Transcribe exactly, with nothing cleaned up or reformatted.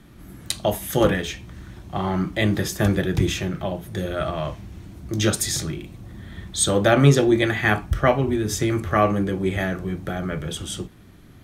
of footage um, in the standard edition of the uh, Justice League. So that means that we're gonna have probably the same problem that we had with Batman versus Superman.